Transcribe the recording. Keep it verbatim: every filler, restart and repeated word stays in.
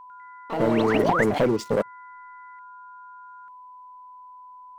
كان كان حلو الصراحة.